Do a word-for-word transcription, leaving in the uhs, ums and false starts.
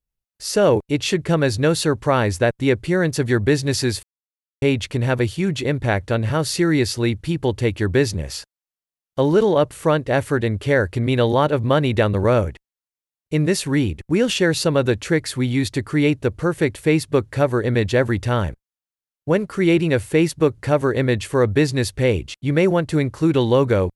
So, it should come as no surprise that the appearance of your business's page can have a huge impact on how seriously people take your business. A little upfront effort and care can mean a lot of money down the road. In this read, we'll share some of the tricks we use to create the perfect Facebook cover image every time. When creating a Facebook cover image for a business page, you may want to include a logo,